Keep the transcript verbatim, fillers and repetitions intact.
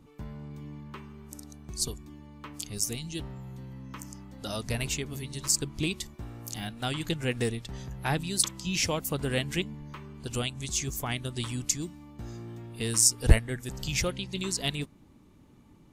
So here's the engine. The organic shape of engine is complete, and now you can render it. I have used KeyShot for the rendering. The drawing which you find on the YouTube is rendered with KeyShot. You can use any